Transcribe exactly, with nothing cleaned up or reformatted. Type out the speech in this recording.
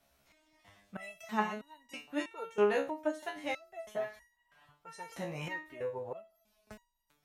Mae'n cael yn digwydd bod rhywle o gwmpas fan hyn bellach, os allwn ni helpu o gwbl.